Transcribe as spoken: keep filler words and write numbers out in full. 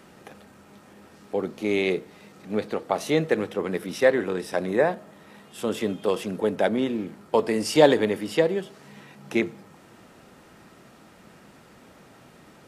Porque nuestros pacientes, nuestros beneficiarios, los de sanidad, son ciento cincuenta mil potenciales beneficiarios que